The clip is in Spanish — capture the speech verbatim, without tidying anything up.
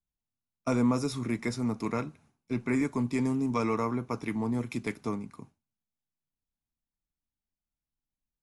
Además de su riqueza natural, el predio contiene un invalorable patrimonio arquitectónico.